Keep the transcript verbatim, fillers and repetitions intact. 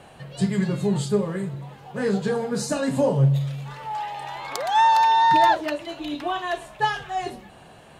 to give you the full story. Ladies and gentlemen, Miss Sally Ford. Gracias, Nicky. Buenas tardes.